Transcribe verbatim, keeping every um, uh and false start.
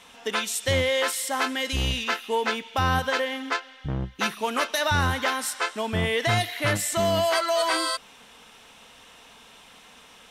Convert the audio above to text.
Tristeza, me dijo mi padre, hijo, no te vayas, no me dejes solo.